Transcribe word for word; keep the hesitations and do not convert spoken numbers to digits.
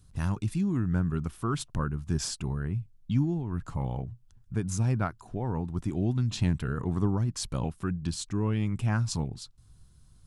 Now, if you remember the first part of this story, you will recall that Zidoc quarreled with the old enchanter over the right spell for destroying castles.